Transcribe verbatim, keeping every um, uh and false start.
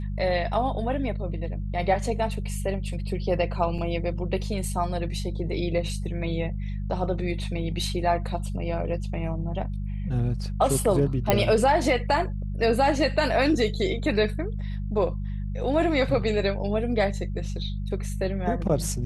Eee, ama umarım yapabilirim. Ya, gerçekten çok isterim çünkü Türkiye'de kalmayı ve buradaki insanları bir şekilde iyileştirmeyi, daha da büyütmeyi, bir şeyler katmayı, öğretmeyi onlara. Evet, çok Asıl, güzel bir hani, ideal. özel jetten özel jetten önceki ilk hedefim bu. Umarım yapabilirim, umarım gerçekleşir. Çok isterim yani bunu. Yaparsın.